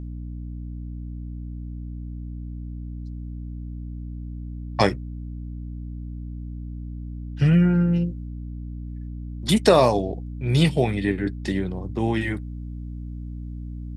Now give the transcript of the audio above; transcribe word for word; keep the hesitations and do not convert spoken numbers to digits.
はい。うーん。ギターをにほん入れるっていうのはどういう